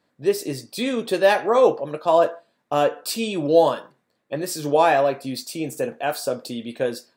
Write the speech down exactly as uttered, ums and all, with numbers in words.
This is due to that rope. I'm going to call it uh, T one. And this is why I like to use T instead of F sub T, because